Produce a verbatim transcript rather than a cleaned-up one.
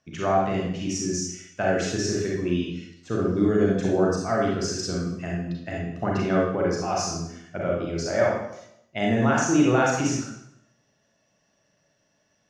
drop in pieces that are specifically sort of lure them towards our ecosystem and, and pointing out what is awesome about E O S I O. And then lastly, the last piece of